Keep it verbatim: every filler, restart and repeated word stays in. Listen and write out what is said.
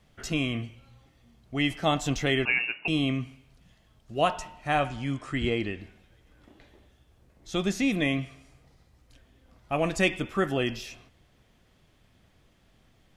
We've concentrated on the theme, what have you created? So this evening, I want to take the privilege